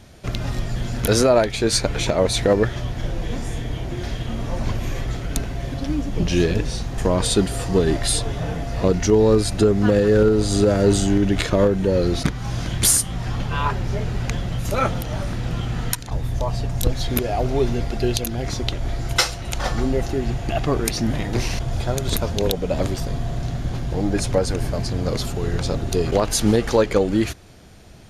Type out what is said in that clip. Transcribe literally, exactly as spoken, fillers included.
Is that actually a shower scrubber? Jace. Frosted Flakes. Hydrolas de Mayas Zazu de Cardas. Oh, Frosted Flakes, yeah, I would, but those are Mexican. I wonder if there's peppers in there. Kind of just have a little bit of everything. I wouldn't be surprised if we found something that was four years out of date. Let's make like a leaf.